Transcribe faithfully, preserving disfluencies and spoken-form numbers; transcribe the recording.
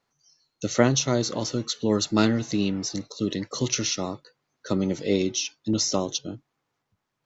The franchise also explores minor themes including culture shock, coming of age, and nostalgia.